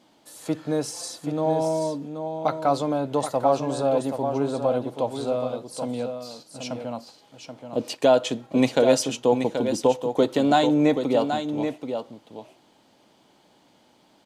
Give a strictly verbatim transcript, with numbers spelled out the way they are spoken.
Фитнес, фитнес но, но пак казваме, е доста пак важно за един футболист да бъде готов за самият шампионат. А ти каза, че не харесваш толкова подготовка, което е най-неприятното.